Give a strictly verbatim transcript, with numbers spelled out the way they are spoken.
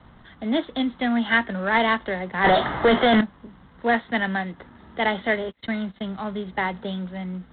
And this instantly happened right after I got it, within less than a month that I started experiencing all these bad things. And